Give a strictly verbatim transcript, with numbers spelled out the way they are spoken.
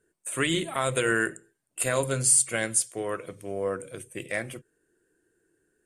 Three other Kelvins transport aboard the Enterprise